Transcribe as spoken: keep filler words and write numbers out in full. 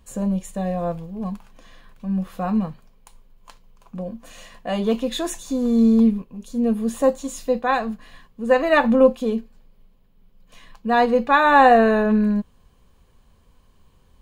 personne extérieure à vous, hein, homme ou femme. Bon, il euh, y a quelque chose qui, qui ne vous satisfait pas. Vous avez l'air bloqué. Vous n'arrivez pas... Euh,